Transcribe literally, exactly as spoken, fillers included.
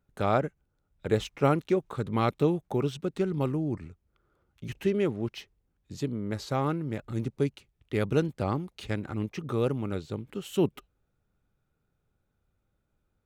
كار restaurant كیو خدماتو كورُس بہٕ دِل ملوُل یُتھُے مےٚ وُچھ زِ مےٚ سان مےٚ أنٛدۍ پٔکۍ ٹیبلن تام كھین انُن چُھ غٲر منظم تہٕ سوٚت ۔